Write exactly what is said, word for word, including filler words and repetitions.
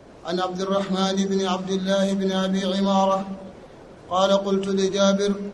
عن عبد الرحمن بن عبد الله بن أبي عمارة قال قلت لجابر